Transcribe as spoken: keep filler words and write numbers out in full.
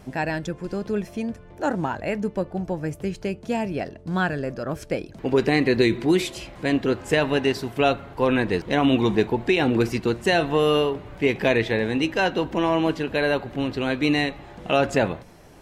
care a început totul fiind normale, după cum povestește chiar el, Marele Doroftei. O bătaie între doi puști pentru o țeavă de suflat cornetez. Eram un grup de copii, am găsit o țeavă, fiecare și-a revendicat-o, până la urmă cel care a dat cu pumnul cel mai bine a luat țeavă.